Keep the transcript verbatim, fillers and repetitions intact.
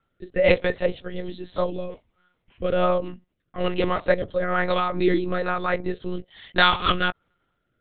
just the expectation for him is just so low. But um, I want to get my second player. I ain't gonna lie, Amir, you might not like this one. Now I'm not